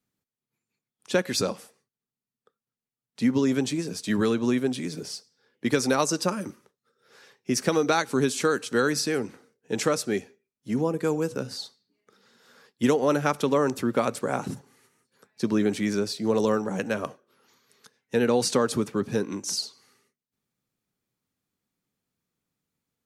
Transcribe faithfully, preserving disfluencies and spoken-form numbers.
Check yourself. Do you believe in Jesus? Do you really believe in Jesus? Because now's the time. He's coming back for his church very soon. And trust me, you want to go with us. You don't want to have to learn through God's wrath to believe in Jesus. You want to learn right now. And it all starts with repentance.